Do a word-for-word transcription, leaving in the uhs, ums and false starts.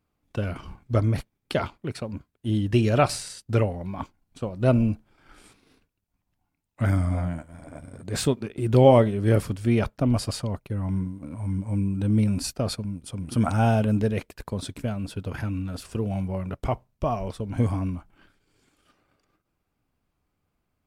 inte börja mecka liksom, i deras drama. Så den uh, det är så, idag vi har fått veta massa saker om, om, om det minsta som, som, som är en direkt konsekvens utav hennes frånvarande pappa och som hur han